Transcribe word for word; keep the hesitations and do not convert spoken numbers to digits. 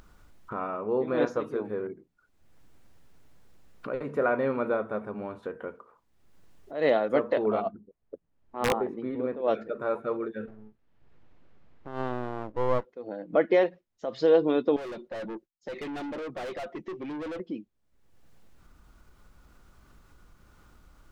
हाँ, वो क्यों, मेरा ऐसे सबसे क्यों? फेवरेट। भाई चलाने में मजा आता था मॉन्स्टर ट्रक। अरे यार बट सबको उड़ाता था। बहुत हाँ नहीं स्पीड वो में तो बात है। चलाता था, सब उड़ जाता। हाँ वो बात तो है बट यार सबसे बेस्ट मुझे तो वो लगता है वो सेकंड नंबर पे बाइक आती थी ब्लू कलर की।